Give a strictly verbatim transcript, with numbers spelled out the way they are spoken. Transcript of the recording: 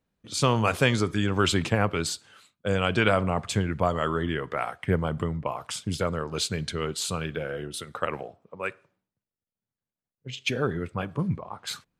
some of my things at the university campus, and I did have an opportunity to buy my radio back. He had my boom box. He was down there listening to it. Sunny day. It was incredible. I'm like, there's Jerry with my boom box.